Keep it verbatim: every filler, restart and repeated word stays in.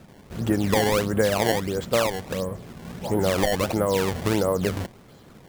getting better every day. I want to be a star, so, you know, no, that's no, you know, different.